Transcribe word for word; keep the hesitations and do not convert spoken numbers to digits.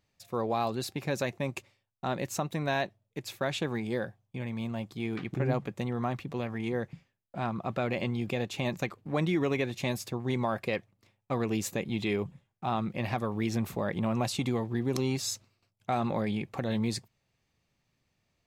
for a while, just because I think um, it's something that it's fresh every year. You know what I mean? Like you, you put mm-hmm. it out, but then you remind people every year um, about it, and you get a chance. Like, when do you really get a chance to remarket a release that you do um, and have a reason for it? You know, unless you do a re-release um, or you put out a music